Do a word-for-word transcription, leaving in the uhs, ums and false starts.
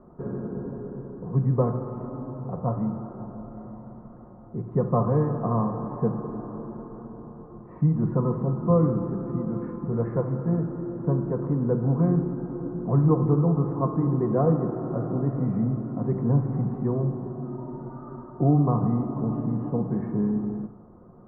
rue du Bac, à Paris, et qui apparaît à cette fille de Saint-Vincent-de-Paul, cette fille de, de la Charité, Sainte Catherine Labouré, en lui ordonnant de frapper une médaille à son effigie avec l'inscription « Ô Marie conçue sans péché ».